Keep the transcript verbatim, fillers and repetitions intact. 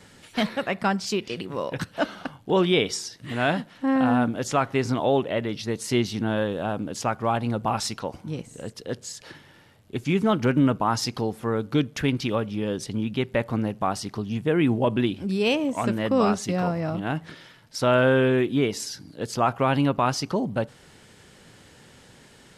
They can't shoot anymore. Well, yes, you know, um, it's like there's an old adage that says, you know, um, it's like riding a bicycle. Yes. It, it's if you've not ridden a bicycle for a good twenty odd years and you get back on that bicycle, you're very wobbly. Yes, on of that course. bicycle. Yeah, yeah. You know, so yes, it's like riding a bicycle, but